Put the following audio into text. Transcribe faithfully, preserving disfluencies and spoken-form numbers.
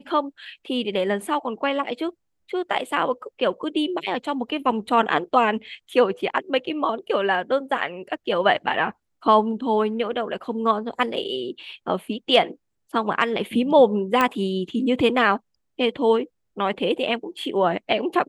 không, thì để, để lần sau còn quay lại chứ. Chứ tại sao mà cứ, kiểu cứ đi mãi ở trong một cái vòng tròn an toàn, kiểu chỉ ăn mấy cái món kiểu là đơn giản các kiểu vậy, bạn à không thôi nhỡ đâu lại không ngon, rồi ăn lại ờ, phí tiền, xong mà ăn lại phí mồm ra thì thì như thế nào. Thế thôi, nói thế thì em cũng chịu rồi, em cũng chẳng